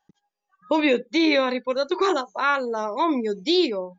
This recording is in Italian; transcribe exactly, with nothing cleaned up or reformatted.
Oh mio Dio, ha riportato qua la palla! Oh mio Dio!